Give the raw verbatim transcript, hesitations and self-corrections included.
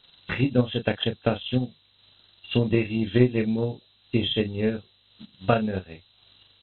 pris dans cette acceptation sont dérivés les mots des seigneurs Banneret.